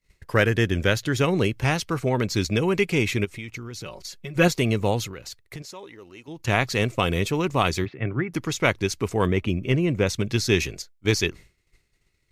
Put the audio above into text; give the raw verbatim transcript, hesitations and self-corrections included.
Accredited investors only. Past performance is no indication of future results. Investing involves risk. Consult your legal, tax, and financial advisors and read the prospectus before making any investment decisions. Visit